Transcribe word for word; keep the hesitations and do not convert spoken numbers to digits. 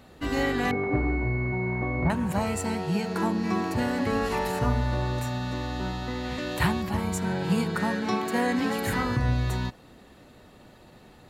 Dann weiß er, hier kommt er nicht fort. Dann weiß er, hier kommt er nicht fort.